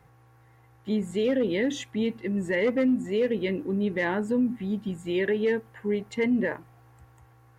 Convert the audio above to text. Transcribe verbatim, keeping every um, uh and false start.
Die Serie spielt im selben Serienuniversum wie die Serie "Pretender".